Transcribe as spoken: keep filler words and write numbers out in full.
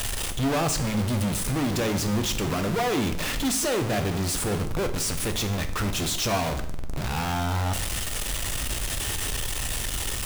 You ask me to give you three days in which to run away. You say that it is for the purpose of fetching that creature's child. Ah.